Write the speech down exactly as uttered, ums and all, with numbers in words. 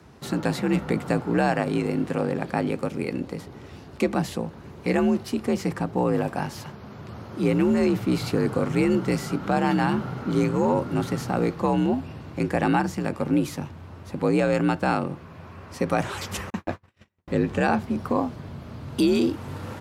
Presentación espectacular ahí dentro de la calle Corrientes. ¿Qué pasó? Era muy chica y se escapó de la casa. Y en un edificio de Corrientes y Paraná llegó, no se sabe cómo, encaramarse la cornisa. Se podía haber matado. Se paró el tráfico y